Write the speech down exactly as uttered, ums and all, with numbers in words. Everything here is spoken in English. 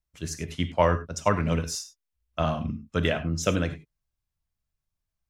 just a key part that's hard to notice. Um, but yeah, something like